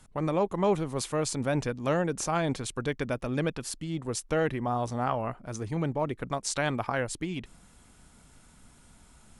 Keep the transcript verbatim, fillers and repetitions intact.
When the locomotive was first invented, learned scientists predicted that the limit of speed was thirty miles an hour, as the human body could not stand a higher speed.